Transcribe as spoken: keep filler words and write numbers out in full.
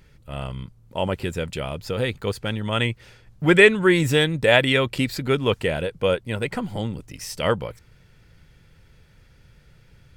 Um, all my kids have jobs. So, hey, go spend your money. Within reason, Daddy-O keeps a good look at it. But, you know, they come home with these Starbucks.